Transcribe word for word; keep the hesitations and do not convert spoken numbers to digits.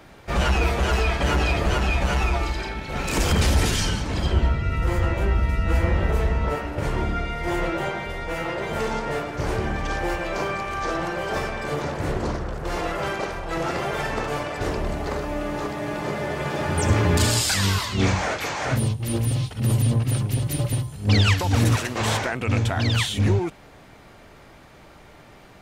Stop using the standard attacks. Use